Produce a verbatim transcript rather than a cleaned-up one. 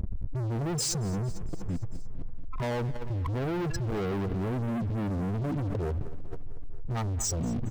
little song called Glory to Glory with Rosie Green. Awesome.